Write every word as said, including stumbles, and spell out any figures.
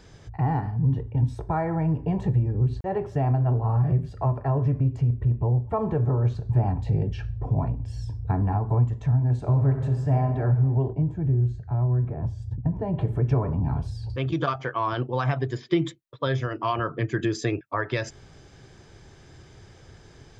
and inspiring interviews that examine the lives of L G B T people from diverse vantage points. I'm now going to turn this over to Xander, who will introduce our guest. And thank you for joining us. Thank you, Doctor An. Well, I have the distinct pleasure and honor of introducing our guest.